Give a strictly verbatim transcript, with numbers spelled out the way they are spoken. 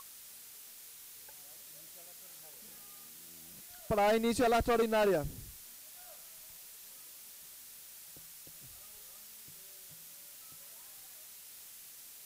Para início aleatório na área.